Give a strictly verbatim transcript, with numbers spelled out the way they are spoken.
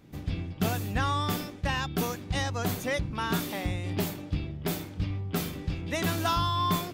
but none that would ever take my hand. Then along